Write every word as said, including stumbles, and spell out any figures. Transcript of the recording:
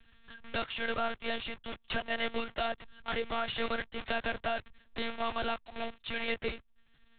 दक्षिण भारतीयांशी तुच्छतेने बोलतात आणि भाषेवर टीका करतात तेव्हा मला खूप चिड येते.